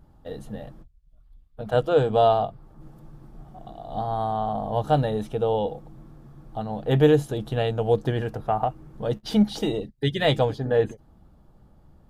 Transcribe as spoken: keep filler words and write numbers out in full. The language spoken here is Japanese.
ですね。例えば、あー、わかんないですけど、あの、エベレストいきなり登ってみるとか、まあ、一日でできないかもしれないです。